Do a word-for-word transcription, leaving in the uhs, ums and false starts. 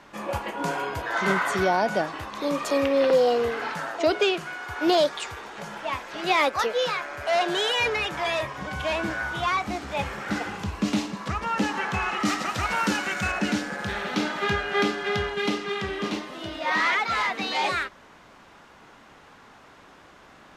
Klincijada? Klincijada. Čuti? Neću. Ja ću. E, nije nego je Klincijada tepika.